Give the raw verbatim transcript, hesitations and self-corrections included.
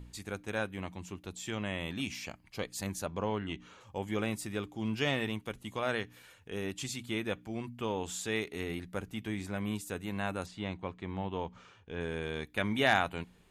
Si tratterà di una consultazione liscia, cioè senza brogli o violenze di alcun genere. In particolare eh, ci si chiede appunto se eh, il partito islamista di Ennahda sia in qualche modo eh, cambiato.